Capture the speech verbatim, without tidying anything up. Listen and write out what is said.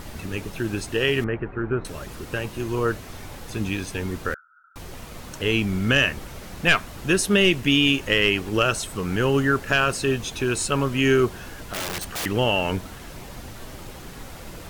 to make it through this day, to make it through this life. We thank you, Lord. It's in Jesus' name we pray. Amen. Now, this may be a less familiar passage to some of you. Uh, it's pretty long.